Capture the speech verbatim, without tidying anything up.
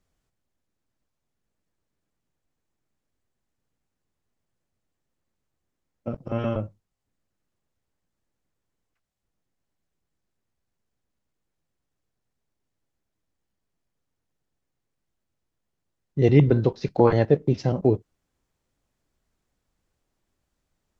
Heeh. Jadi bentuk si kuahnya teh pisang ut.